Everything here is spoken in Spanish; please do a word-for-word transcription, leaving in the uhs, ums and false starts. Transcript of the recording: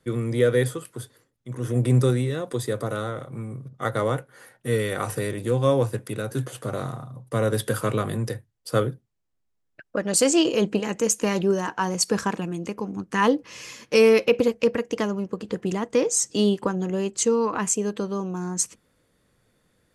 Y un día de esos, pues incluso un quinto día, pues ya para mm, acabar, eh, hacer yoga o hacer pilates, pues para, para despejar la mente, ¿sabes? Pues no sé si el pilates te ayuda a despejar la mente como tal. Eh, he, pra- he practicado muy poquito pilates y cuando lo he hecho ha sido todo más